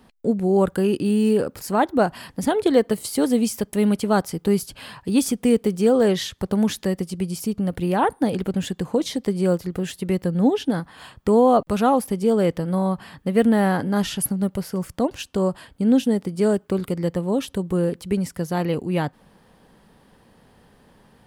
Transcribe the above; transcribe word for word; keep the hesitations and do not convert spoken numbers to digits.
уборка и свадьба, на самом деле это все зависит от твоей мотивации. То есть если ты это делаешь, потому что это тебе действительно приятно, или потому что ты хочешь это делать, или потому что тебе это нужно, то, пожалуйста, делай это. Но, наверное, наш основной посыл в том, что не нужно это делать только для того, чтобы тебе не сказали «уят».